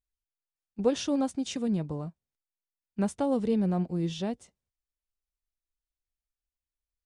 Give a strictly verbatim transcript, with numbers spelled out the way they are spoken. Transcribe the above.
Больше у нас ничего не было. Настало время нам уезжать.